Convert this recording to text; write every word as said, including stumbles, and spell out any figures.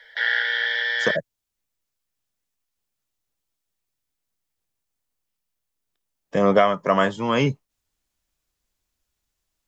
Certo. Tem lugar para mais um aí?